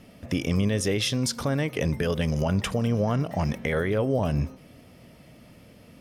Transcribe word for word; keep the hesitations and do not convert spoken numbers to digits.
the Immunizations Clinic in Building one twenty-one on Area one.